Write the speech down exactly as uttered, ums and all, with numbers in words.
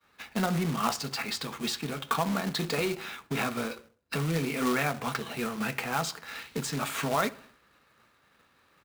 And I'm the Master Taster of Whiskey dot com, and today we have a, a really a rare bottle here on my cask. It's a Laphroaig